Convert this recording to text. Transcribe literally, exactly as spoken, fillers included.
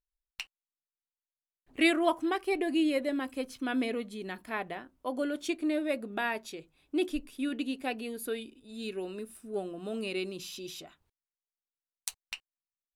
Riwruok makedo gi yedhe makech mamero ji Nakada ogolo chik ne weg bache ni kik yudgi ka giuso yiro mifuong'o mong'ere ni shisha.